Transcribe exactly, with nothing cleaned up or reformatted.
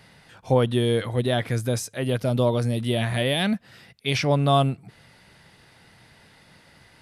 hogy, hogy elkezdesz egyáltalán dolgozni egy ilyen helyen, és onnan